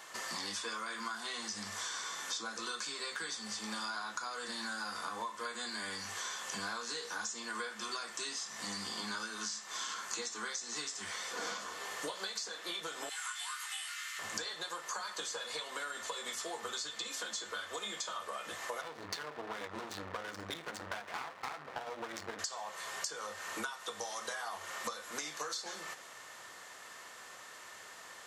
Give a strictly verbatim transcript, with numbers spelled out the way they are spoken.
And it fell right in my hands, and it's like a little kid at Christmas, you know. I, I caught it and uh, I walked right in there, and you know, that was it. I seen the ref do like this, and you know, it was, I guess the rest is history. What makes it even more remarkable, they had never practiced that Hail Mary play before, but as a defensive back, what are you taught, Rodney? Well, that was a terrible way of losing, but as a defensive back, I, I've always been taught to knock the ball down, but me personally,